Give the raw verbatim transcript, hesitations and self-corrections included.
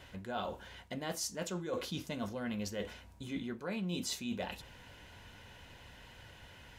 go. And that's that's a real key thing of learning, is that you, your brain needs feedback.